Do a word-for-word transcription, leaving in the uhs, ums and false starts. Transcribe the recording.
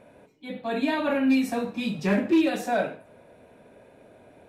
એ પર્યાવરણની સૌથી ઝડપી અસર